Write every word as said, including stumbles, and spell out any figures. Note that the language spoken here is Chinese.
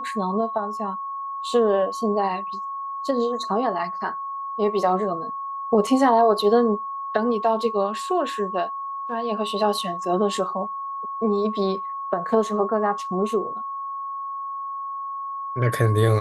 可能的方向是现在比，甚至是长远来看也比较热门。我听下来，我觉得你等你到这个硕士的专业和学校选择的时候，你比本科的时候更加成熟了。那肯定。